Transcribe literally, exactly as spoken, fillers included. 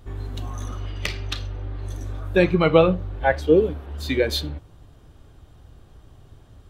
Thank you, my brother. Absolutely. See you guys soon.